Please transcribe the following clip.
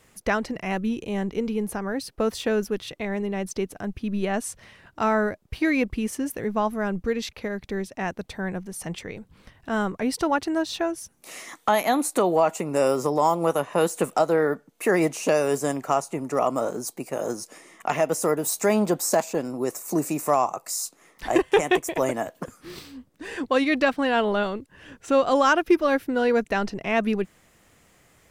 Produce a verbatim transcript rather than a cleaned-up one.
Downton Abbey and Indian Summers, both shows which air in the United States on P B S, are period pieces that revolve around British characters at the turn of the century. Um, are you still watching those shows? I am still watching those, along with a host of other period shows and costume dramas, because I have a sort of strange obsession with floofy frocks. I can't explain it. Well, you're definitely not alone. So a lot of people are familiar with Downton Abbey, which